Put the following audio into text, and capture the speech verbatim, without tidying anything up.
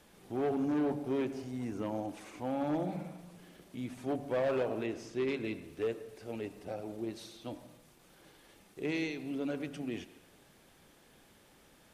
Pour nos petits-enfants, il ne faut pas leur laisser les dettes en l'état où elles sont. Et vous en avez tous les jours.